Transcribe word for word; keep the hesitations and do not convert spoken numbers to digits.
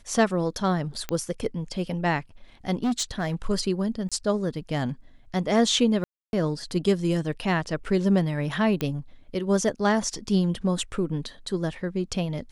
Several times was the kitten taken back, and each time Pussy went and stole it again, and as she never failed to give the other cat a preliminary hiding, it was at last deemed most prudent to let her retain it.